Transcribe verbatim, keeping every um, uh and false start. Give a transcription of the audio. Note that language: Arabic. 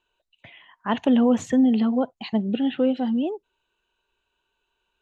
عارفة اللي هو السن اللي هو احنا كبرنا شوية، فاهمين؟